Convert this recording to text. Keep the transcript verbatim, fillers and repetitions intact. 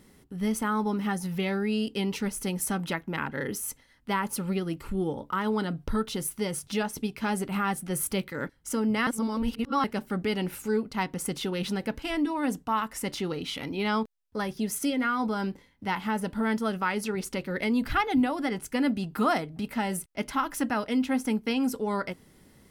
This album has very interesting subject matters. That's really cool. I want to purchase this just because it has the sticker. So now someone we like a forbidden fruit type of situation, like a Pandora's box situation, you know? Like you see an album that has a parental advisory sticker and you kind of know that it's going to be good because it talks about interesting things or it